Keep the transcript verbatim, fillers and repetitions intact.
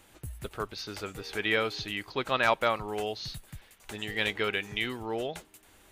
the purposes of this video. So you click on outbound rules, then you're going to go to new rule,